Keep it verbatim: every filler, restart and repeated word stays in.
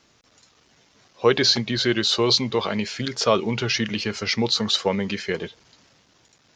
Heute sind diese Ressourcen durch eine Vielzahl unterschiedlicher Verschmutzungsformen gefährdet.